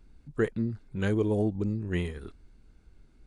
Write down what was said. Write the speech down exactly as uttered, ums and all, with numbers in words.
Britain, Noble Alban Rears.